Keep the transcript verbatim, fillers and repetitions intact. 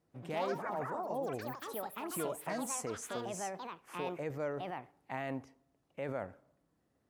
gave of all to your ancestors forever and ever.